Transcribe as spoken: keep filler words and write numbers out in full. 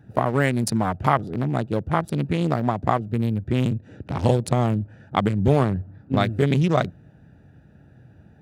if I ran into my pops and I'm like, yo, pops in the pen? Like, my pops been in the pen the whole time I've been born. Like, mm-hmm. feel me? He like,